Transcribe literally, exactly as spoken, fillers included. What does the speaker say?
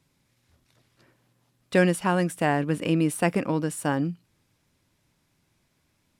Jonas Hallingstad was Amy's second oldest son.